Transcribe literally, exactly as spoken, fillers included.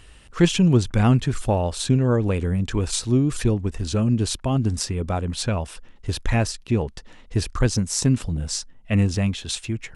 Christian was bound to fall sooner or later into a slough filled with his own despondency about himself, his past guilt, his present sinfulness, and his anxious future.